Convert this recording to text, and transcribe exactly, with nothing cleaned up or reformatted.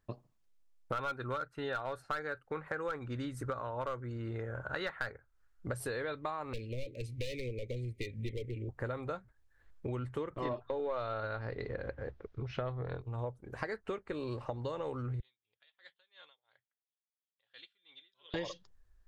فانا دلوقتي عاوز حاجه تكون حلوه، انجليزي بقى، عربي، اي حاجه. بس ابعد بقى عن اللي هو الاسباني ولا جازة دي بابل والكلام ده. والتركي اللي اه. هو هي- مش عارف اللي هو حاجات التركي الحمضانه والهندي. اي حاجه تانية انا معاك، خليك في الانجليزي والعربي. قشطة.